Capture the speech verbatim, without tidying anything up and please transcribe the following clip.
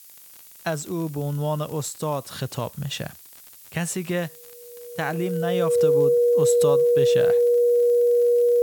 از او به عنوان استاد خطاب میشه. کسی که تعلیم نیافته بود استاد بشه.